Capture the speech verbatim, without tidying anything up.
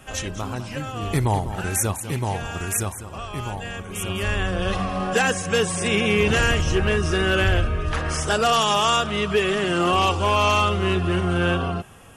چه محلی امام رضا امام رضا امام رضا دست به سینه‌اش میذاره سلامی به آقا میده